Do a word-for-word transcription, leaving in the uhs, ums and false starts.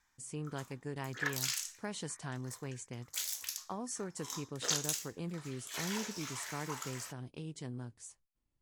It seemed like a good idea. Precious time was wasted. All sorts of people showed up for interviews only to be discarded based on age and looks.